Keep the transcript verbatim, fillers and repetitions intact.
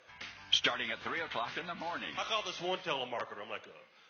starting at three o'clock in the morning. I call this one telemarketer. I'm like, uh,